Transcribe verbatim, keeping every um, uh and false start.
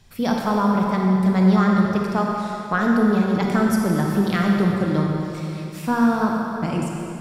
في أطفال عمر ثمانية وعندهم تيك توك وعندهم يعني الأكاونتس كلها، فيني أعدهم كلهم. ف